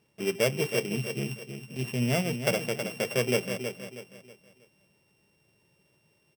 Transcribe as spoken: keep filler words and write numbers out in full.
lugar de servicio diseñados para satisfacer las